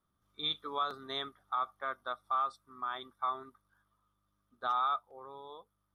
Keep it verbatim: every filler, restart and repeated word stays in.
It was named after the first mine found, the Oro.